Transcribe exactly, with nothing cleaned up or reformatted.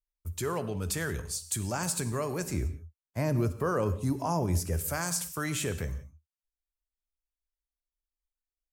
durable materials to last and grow with you. And with Burrow, you always get fast, free shipping.